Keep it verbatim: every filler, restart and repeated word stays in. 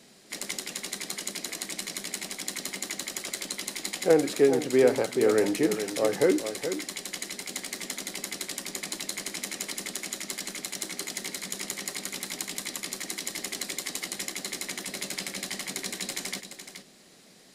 And it's going to be a happier engine, I hope. I hope.